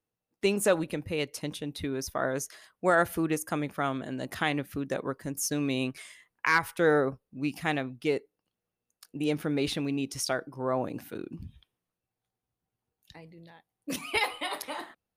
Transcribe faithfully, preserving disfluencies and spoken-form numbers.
things that we can pay attention to as far as where our food is coming from and the kind of food that we're consuming after we kind of get the information we need to start growing food. I do not.